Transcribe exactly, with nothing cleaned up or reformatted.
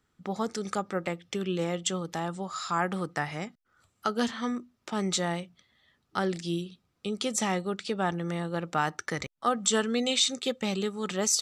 बहुत उनका protective layer जो होता है वो हार्ड होता है। अगर हम फंजाई, अलगी, इनके जायगोट के बारे में अगर बात करें और जर्मिनेशन के पहले वो रेस्ट